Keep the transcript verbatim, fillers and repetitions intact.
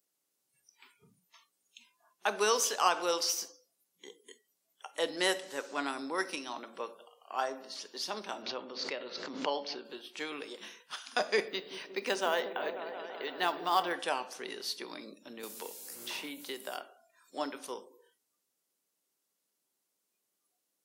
I will, I will admit that when I'm working on a book, I sometimes almost get as compulsive as Julie, because I, I, now Madhur Jaffrey is doing a new book. She did that wonderful